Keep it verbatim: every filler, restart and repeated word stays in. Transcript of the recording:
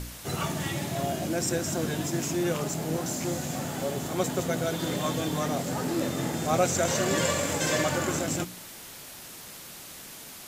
NSS और NCC और sports और समस्त प्रकार के विभागों द्वारा भारत शासन और मध्य प्रदेश शासन